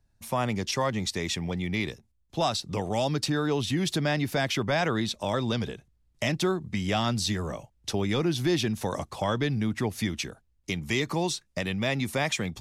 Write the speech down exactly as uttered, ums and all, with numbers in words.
finding a charging station when you need it. Plus, the raw materials used to manufacture batteries are limited. Enter Beyond Zero, Toyota's vision for a carbon-neutral future. In vehicles and in manufacturing